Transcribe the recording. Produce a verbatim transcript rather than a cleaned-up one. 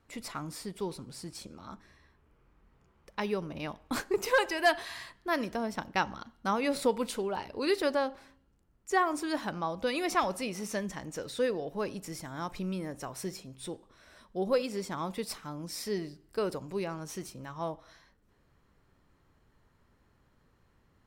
去尝试做什么事情吗？啊，又没有就会觉得那你到底想干嘛，然后又说不出来，我就觉得这样是不是很矛盾？因为像我自己是生产者，所以我会一直想要拼命的找事情做，我会一直想要去尝试各种不一样的事情，然后